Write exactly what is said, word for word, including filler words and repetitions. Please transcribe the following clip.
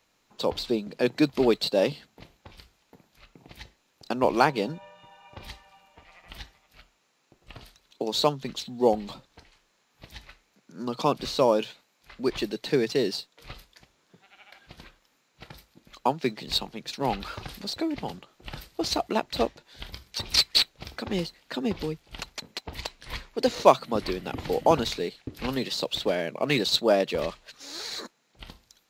Top's being a good boy today. And not lagging. Or something's wrong. I can't decide which of the two it is. I'm thinking something's wrong. What's going on? What's up, laptop? Come here, come here, boy. What the fuck am I doing that for? Honestly, I need to stop swearing. I need a swear jar.